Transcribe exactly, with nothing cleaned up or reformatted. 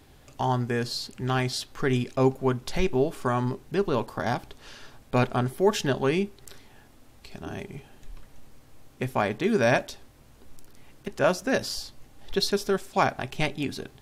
on this nice, pretty oak wood table from Bibliocraft, but unfortunately, can I, if I do that, it does this. It just sits there flat. I can't use it.